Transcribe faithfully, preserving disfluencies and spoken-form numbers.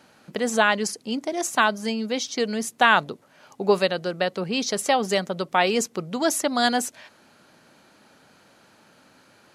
empresários interessados em investir no estado. O governador Beto Richa se ausenta do país por duas semanas